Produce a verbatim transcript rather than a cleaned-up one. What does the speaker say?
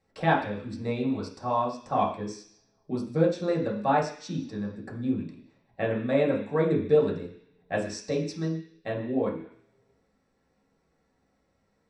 Kappa, whose name was Tars Tarkus, was virtually the vice chieftain of the community and a man of great ability as a statesman and warrior.